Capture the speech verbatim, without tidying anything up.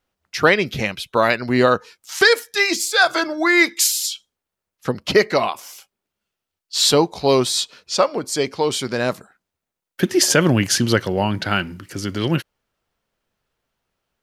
training camps, Brian. We are fifty-seven weeks from kickoff. So close. Some would say closer than ever. fifty-seven weeks seems like a long time because there's only